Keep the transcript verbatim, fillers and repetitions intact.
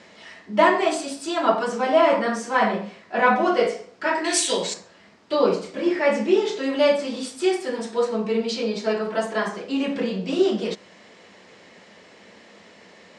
Данная система позволяет нам с вами работать как насос. То есть при ходьбе, что является естественным способом перемещения человека в пространстве, или при беге,